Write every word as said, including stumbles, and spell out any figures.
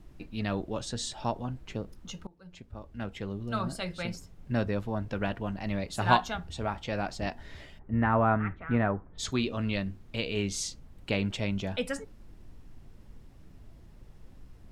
You know, what's this hot one? Chil- Chipotle. Chipotle. No, Cholula. No, Southwest. No, the other one, the red one. Anyway, it's a hot sriracha. That's it. Now, um, you know, sweet onion. It is game changer. It doesn't.